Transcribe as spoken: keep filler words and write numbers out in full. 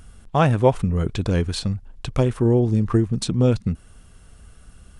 I have often wrote to Davison to pay for all the improvements at Merton.